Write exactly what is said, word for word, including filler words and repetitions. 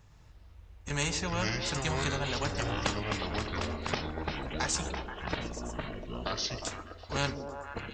Y me dice, weón, sentimos que tocan la puerta. Así. Así. Weón,